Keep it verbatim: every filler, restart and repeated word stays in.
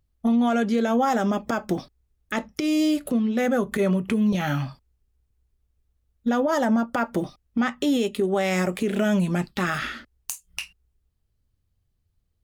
ongolo dye lawala ma papo atir kun lebe okemo tung nyango. Lawala ma papo ma iye kiwero ki rangi matar.